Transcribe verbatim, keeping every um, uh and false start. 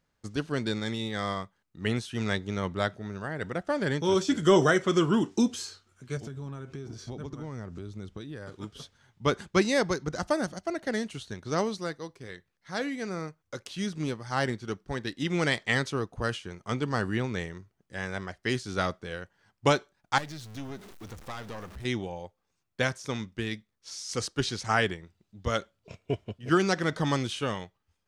It's different than any uh, mainstream, like, you know, black woman writer. But I found that interesting. Well, she could go right for the root. Oops. I guess they're going out of business. Well, well they're going out of business, but yeah, oops. but but yeah, but but I found that I found it kind of interesting because I was like, okay, how are you gonna accuse me of hiding to the point that even when I answer a question under my real name and my face is out there, but I just do it with a five dollar paywall? That's some big suspicious hiding. But you're not gonna come on the show